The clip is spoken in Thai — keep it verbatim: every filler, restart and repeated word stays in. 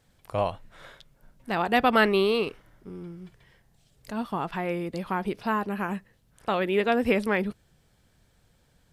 ก็แต่ว่าได้ประมาณนี้ก็ขออภัยในความผิดพลาดนะคะต่อไปนี้ก็จะเทสใหม่ทุก